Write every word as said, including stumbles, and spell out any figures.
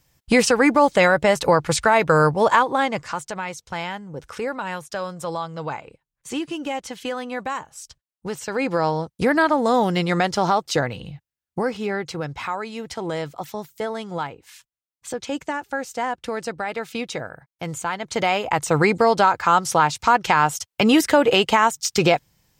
Your Cerebral therapist or prescriber will outline a customized plan with clear milestones along the way, so you can get to feeling your best. With Cerebral, you're not alone in your mental health journey. We're here to empower you to live a fulfilling life. So take that first step towards a brighter future and sign up today at Cerebral.com slash podcast and use code ACAST to get